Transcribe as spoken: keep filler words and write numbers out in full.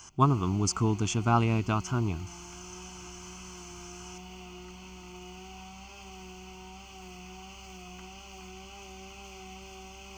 One of them was called the Chevalier d'Artagnan.